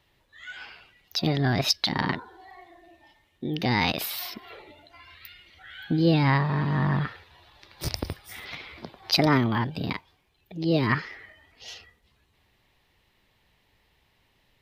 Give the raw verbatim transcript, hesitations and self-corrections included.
चलो start guys. या छलांग मार दिया। या